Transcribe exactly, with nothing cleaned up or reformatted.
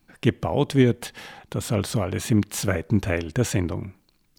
gebaut wird. Das also alles im zweiten Teil der Sendung.